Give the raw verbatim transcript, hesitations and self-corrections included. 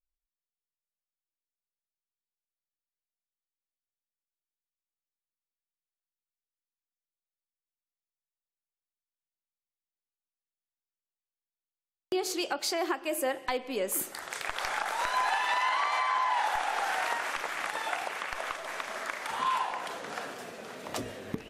Shri Akshay Hake sir, IPS.